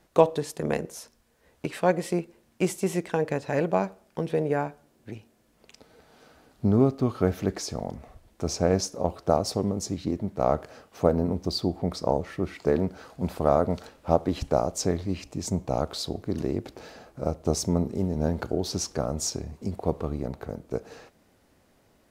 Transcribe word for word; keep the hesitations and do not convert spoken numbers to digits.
Gottesdemenz. Ich frage Sie, ist diese Krankheit heilbar und wenn ja, wie? Nur durch Reflexion. Das heißt, auch da soll man sich jeden Tag vor einen Untersuchungsausschuss stellen und fragen, habe ich tatsächlich diesen Tag so gelebt, dass man ihn in ein großes Ganze inkorporieren könnte.